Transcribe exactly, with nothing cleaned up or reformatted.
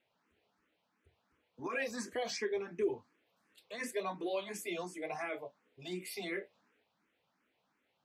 What is this pressure gonna do? It's gonna blow your seals. You're gonna have leaks here.